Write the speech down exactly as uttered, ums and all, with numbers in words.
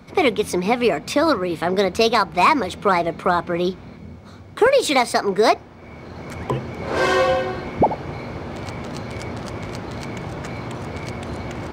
Better get some heavy artillery if I'm gonna take out that much private property. Curdy should have something good.